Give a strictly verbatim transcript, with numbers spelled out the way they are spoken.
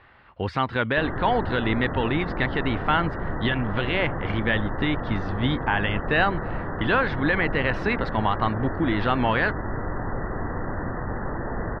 au Centre Bell contre les Maple Leafs. Quand il y a des fans, il y a une vraie rivalité qui se vit à l'interne. Puis là, je voulais m'intéresser, parce qu'on va entendre beaucoup les gens de Montréal.